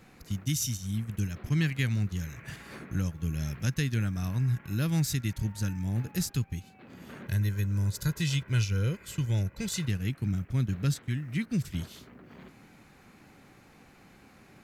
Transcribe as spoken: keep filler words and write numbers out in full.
partie décisive de la Première Guerre mondiale. Lors de la bataille de la Marne, l'avancée des troupes allemandes est stoppée. Un événement stratégique majeur, souvent considéré comme un point de bascule du conflit.